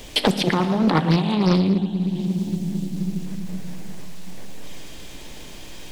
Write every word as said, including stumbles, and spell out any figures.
ちょっと違うもんだね。